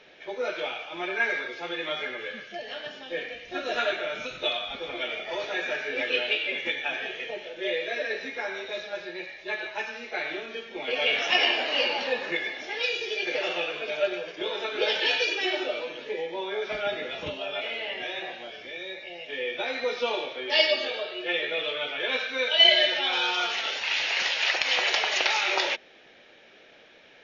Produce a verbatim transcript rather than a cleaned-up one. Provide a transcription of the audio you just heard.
僕たちはあまり長いこと喋りませんので、ちょっと喋ったらすっと後の方で交代させていただきます。で、大体時間にいたしましてね、約はちじかんよんじゅっぷんは喋ります。喋りすぎですよ。よう喋らんけど、もうよう喋らんけど、そんな中でね、ほんまにね。第五章語ということで、どうぞ皆さんよろしくお願いします。